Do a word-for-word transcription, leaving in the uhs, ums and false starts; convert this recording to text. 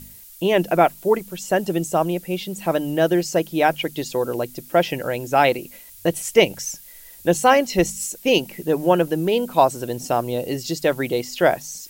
And about forty percent of insomnia patients have another psychiatric disorder like depression or anxiety. That stinks. Now, scientists think that one of the main causes of insomnia is just everyday stress.